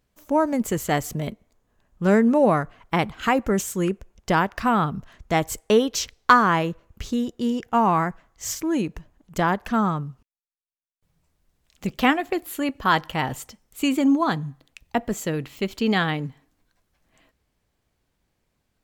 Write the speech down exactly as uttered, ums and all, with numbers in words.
Performance assessment. Learn more at hypersleep dot com. That's H I P E R sleep dot com. The Counterfeit Sleep Podcast, Season one, Episode fifty-nine.